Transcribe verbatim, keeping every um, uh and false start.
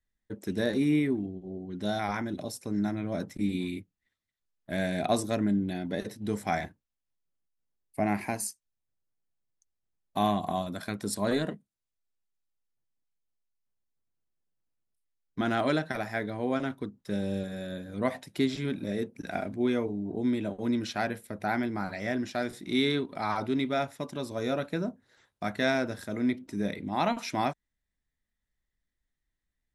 ابتدائي، وده عامل اصلا ان انا دلوقتي آه، اصغر من بقية الدفعة يعني. فانا حاسس. اه اه دخلت صغير. ما انا هقول لك على حاجة. هو انا كنت آه، رحت كيجي، لقيت ابويا وامي لقوني مش عارف اتعامل مع العيال، مش عارف ايه، قعدوني بقى فترة صغيرة كده. بعد كده دخلوني ابتدائي، ما اعرفش ما